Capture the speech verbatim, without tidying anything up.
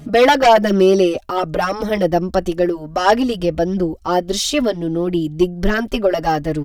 ಬೆಳಗಾದ ಮೇಲೆ ಆ ಬ್ರಾಹ್ಮಣ ದಂಪತಿಗಳು ಬಾಗಿಲಿಗೆ ಬಂದು ಆ ದೃಶ್ಯವನ್ನು ನೋಡಿ ದಿಗ್ಭ್ರಾಂತಿಗೊಳಗಾದರು.